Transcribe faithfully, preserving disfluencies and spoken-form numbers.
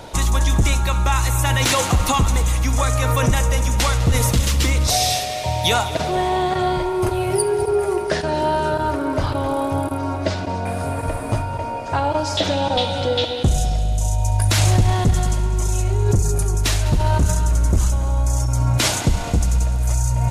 Just what you think about inside of your apartment. You working for nothing, you worthless, bitch. Yeah. When you come home, I'll stop this.